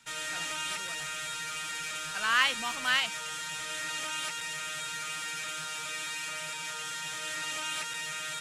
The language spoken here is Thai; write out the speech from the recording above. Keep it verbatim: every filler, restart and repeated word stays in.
อะไรมองทำไม